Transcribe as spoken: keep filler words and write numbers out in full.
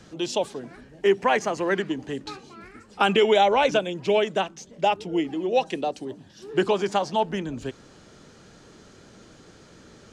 the suffering, a price has already been paid. And they will arise and enjoy that, that way. They will walk in that way because it has not been in vain.